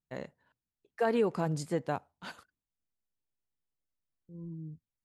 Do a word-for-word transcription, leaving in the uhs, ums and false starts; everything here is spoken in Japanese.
え、怒りを感じてた。うん。